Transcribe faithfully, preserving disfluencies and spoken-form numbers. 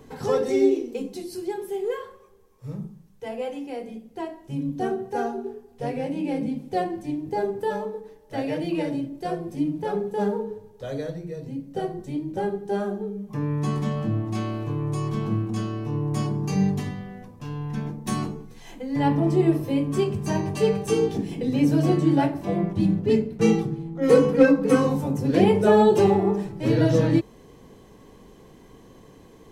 Credi. Et tu te souviens de celle-là? Hein? Tagadikadi tam tim tam tam, tagadikadi tam tim tam tam, tagadikadi tam tim tam tam, tagadikadi tam tim tam tam. La pendule fait tic-tac, tic-tic, les oiseaux du lac font pic-pic-pic, glou-glou-glou font tous les dindons, et la jolie